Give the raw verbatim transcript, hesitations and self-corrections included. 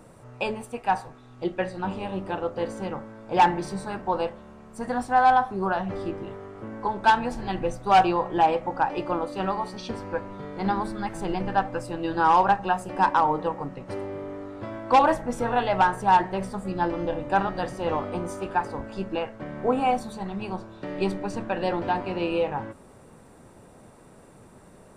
En este caso, el personaje de Ricardo tercero, el ambicioso de poder, se traslada a la figura de Hitler. Con cambios en el vestuario, la época y con los diálogos de Shakespeare, tenemos una excelente adaptación de una obra clásica a otro contexto. Cobra especial relevancia al texto final donde Ricardo tercero, en este caso Hitler, huye de sus enemigos y después de perder un tanque de guerra